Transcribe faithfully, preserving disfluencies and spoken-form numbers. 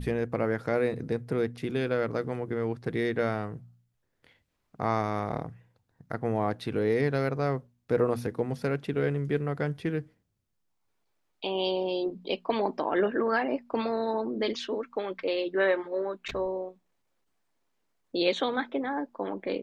opciones para viajar en- dentro de Chile, la verdad como que me gustaría ir a, a, a como a Chiloé, la verdad, pero no sé cómo será Chiloé en invierno acá en Chile. Eh, es como todos los lugares como del sur, como que llueve mucho y eso más que nada, como que